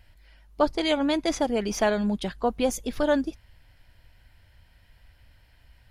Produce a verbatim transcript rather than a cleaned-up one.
Posteriormente se realizaron muchas copias y fueron distribuidas